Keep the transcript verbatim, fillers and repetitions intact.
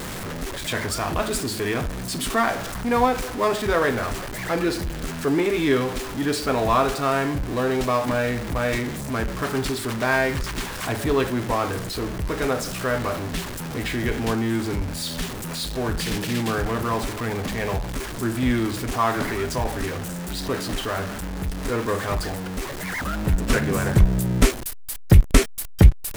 to check us out. Not just this video, subscribe. You know what? Why don't you do that right now? I'm just, from me to you, you just spent a lot of time learning about my, my, my preferences for bags. I feel like we've bonded. So click on that subscribe button. Make sure you get more news and sports and humor and whatever else we're putting on the channel. Reviews, photography, it's all for you. Just click subscribe. Go to Bro Council. Check you later.